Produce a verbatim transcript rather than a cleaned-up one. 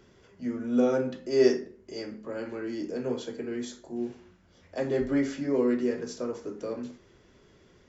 you learned it in primary uh, no secondary school and they brief you already at the start of the term